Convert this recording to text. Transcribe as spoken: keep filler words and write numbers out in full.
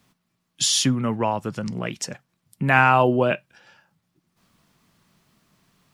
sooner rather than later. Now, uh,